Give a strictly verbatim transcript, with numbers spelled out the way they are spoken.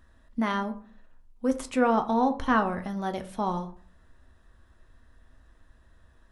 Now, withdraw all power and let it fall.